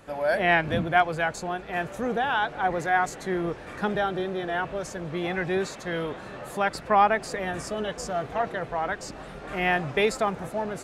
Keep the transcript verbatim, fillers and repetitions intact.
And it, that was excellent. And through that, I was asked to come down to Indianapolis and be introduced to Flex products and Sonex uh, car care products. And based on performance